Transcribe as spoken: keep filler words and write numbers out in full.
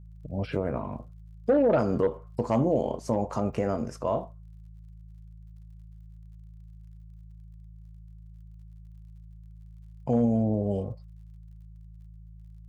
面白いな。ポーランドとかもその関係なんですか？おー。